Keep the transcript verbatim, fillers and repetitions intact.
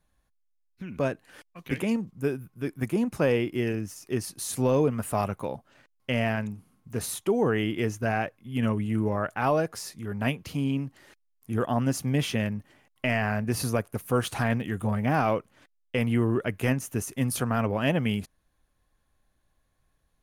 Hmm. But okay. the game, the, the the gameplay is is slow and methodical, and the story is that you know you are Alex, you're nineteen, you're on this mission, and this is like the first time that you're going out, and you're against this insurmountable enemy.